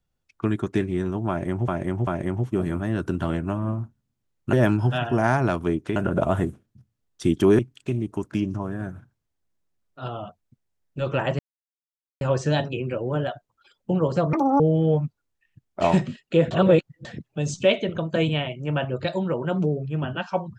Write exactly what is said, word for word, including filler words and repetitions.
Có nicotine thì lúc mà em hút phải em hút phải em hút vô thì em thấy là tinh thần em nó nói em hút thuốc À, lá là vì cái đỡ đỡ thì chỉ chú ý cái nicotine thôi á. ờ, ngược lại thì hồi xưa anh nghiện rượu á là uống rượu xong buồn, Ồ. kiểu ở mình mình stress trên công ty nha, nhưng mà được cái uống rượu nó buồn nhưng mà nó không